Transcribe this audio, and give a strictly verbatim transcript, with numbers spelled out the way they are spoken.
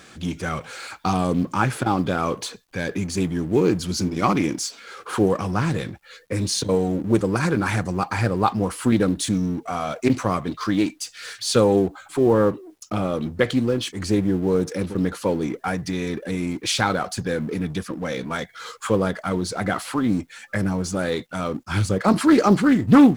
geeked out. Um, I found out that Xavier Woods was in the audience for Aladdin. And so with Aladdin, I have a lot, I had a lot more freedom to uh, improv and create. So for Um, Becky Lynch, Xavier Woods, and for Mick Foley, I did a shout out to them in a different way. Like for like, I was, I got free and I was like, um, I was like, I'm free, I'm free, no,